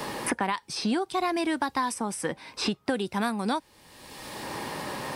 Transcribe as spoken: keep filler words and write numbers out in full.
それから塩キャラメルバターソース、しっとり卵の